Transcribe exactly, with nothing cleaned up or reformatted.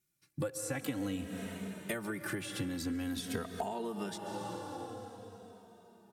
But secondly, every Christian is a minister. All of us